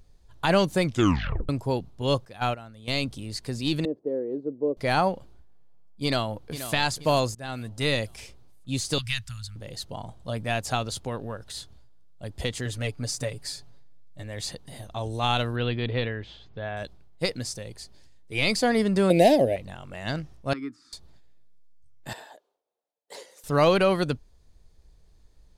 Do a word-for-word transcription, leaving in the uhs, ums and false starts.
I don't think there's a quote book out on the Yankees, because even if there is a book out, you know, you know fastballs you know, down the dick, you still get those in baseball. Like, that's how the sport works. Like, pitchers make mistakes, and there's a lot of really good hitters that hit mistakes. The Yanks aren't even doing that right now, man. Like, it's throw it over the